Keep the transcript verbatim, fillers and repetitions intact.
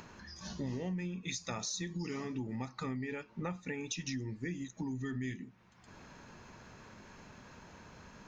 Um homem está segurando uma câmera na frente de um veículo vermelho.